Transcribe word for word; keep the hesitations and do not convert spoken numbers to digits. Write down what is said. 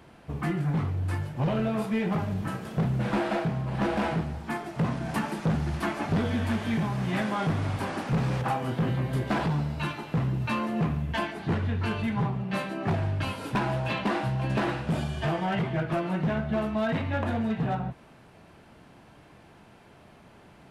behind, all of behind. Tutti tutti home, yeah man. I was tutti tutti home. Tutti tutti home. Jamaica, Jamaica, Jamaica, Jamaica.